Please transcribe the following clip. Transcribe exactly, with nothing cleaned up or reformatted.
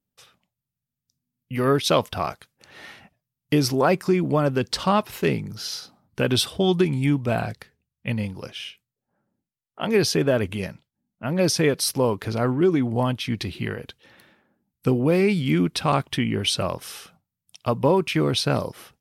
your self-talk, is likely one of the top things that is holding you back in English. I'm going to say that again. I'm going to say it slow because I really want you to hear it. The way you talk to yourself, about yourself,